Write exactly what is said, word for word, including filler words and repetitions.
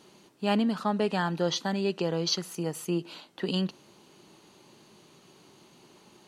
یعنی میخوام بگم داشتن یه گرایش سیاسی تو این